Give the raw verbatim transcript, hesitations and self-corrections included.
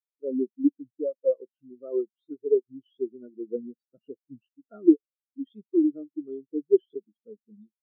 krajów licencjata otrzymywały przez rok niższe wynagrodzenie w Staszowskim szpitalu niż ich koleżanki mające wyższe wykształcenie